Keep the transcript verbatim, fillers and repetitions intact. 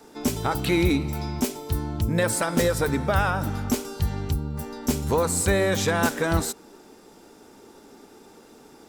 Aqui, nessa mesa de bar, você já cansou.